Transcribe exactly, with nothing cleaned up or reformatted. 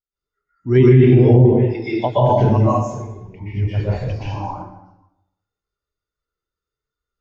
Reading more is often nothing to you left time.